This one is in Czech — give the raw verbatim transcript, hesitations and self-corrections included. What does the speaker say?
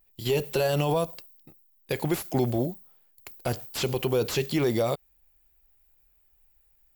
je trénovat jakoby v klubu, a třeba to bude třetí liga,